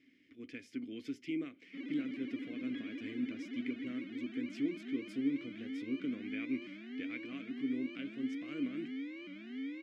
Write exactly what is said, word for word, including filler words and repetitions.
Proteste großes Thema. Die Landwirte fordern weiterhin, dass die geplanten Subventionskürzungen komplett zurückgenommen werden. Der Agrarökonom Alfons Bahlmann